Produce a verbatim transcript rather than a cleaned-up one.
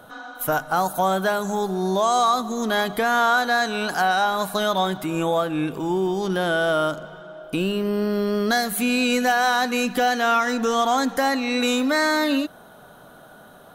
فأخذه الله نكال الآخرة والأولى إن في ذلك لعبرة لمن